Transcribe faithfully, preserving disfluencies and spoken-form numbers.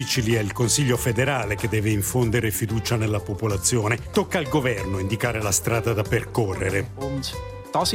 È il Consiglio federale che deve infondere fiducia nella popolazione. Tocca al governo indicare la strada da percorrere.